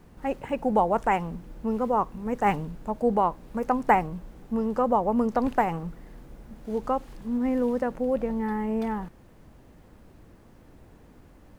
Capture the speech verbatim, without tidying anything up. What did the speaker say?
ให้ให้กูบอกว่าแต่งมึงก็บอกไม่แต่งพอกูบอกไม่ต้องแต่งมึงก็บอกว่ามึงต้องแต่งกูก็ไม่รู้จะพูดยังไงอ่ะ